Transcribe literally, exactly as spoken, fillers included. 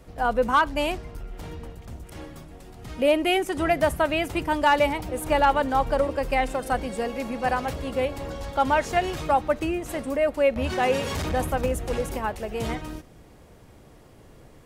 विभाग ने लेन देन से जुड़े दस्तावेज भी खंगाले हैं। इसके अलावा नौ करोड़ का कैश और साथ ही ज्वेलरी भी बरामद की गई। कमर्शियल प्रॉपर्टी से जुड़े हुए भी कई दस्तावेज पुलिस के हाथ लगे हैं।